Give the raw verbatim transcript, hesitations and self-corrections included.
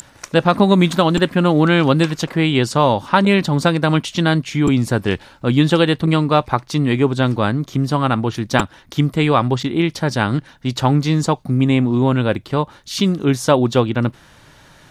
네, 박홍근 민주당 원내대표는 오늘 원내대책회의에서 한일 정상회담을 추진한 주요 인사들 어, 윤석열 대통령과 박진 외교부 장관, 김성한 안보실장, 김태효 안보실 일 차장, 정진석 국민의힘 의원을 가리켜 신을사오적이라는